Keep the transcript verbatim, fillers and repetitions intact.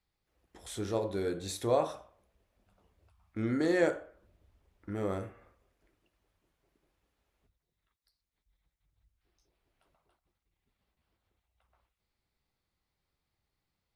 pour ce genre de- d'histoire. Mais, mais ouais.